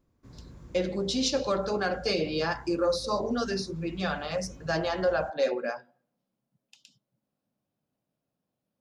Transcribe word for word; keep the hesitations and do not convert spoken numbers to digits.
El cuchillo cortó una arteria y rozó uno de sus riñones, dañando la pleura.